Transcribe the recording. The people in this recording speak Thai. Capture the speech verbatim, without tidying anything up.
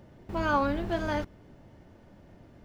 เปล่าไม่เป็นไร